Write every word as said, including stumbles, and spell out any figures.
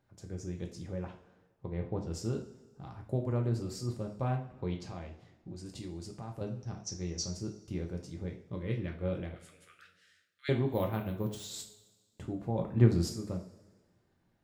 这个是一个机会啦 ，OK， 或者是啊过不到六十四分半回踩五十九、五十八分啊，这个也算是第二个机会 ，OK， 两个两个方法。因为如果他能够突破六十四分，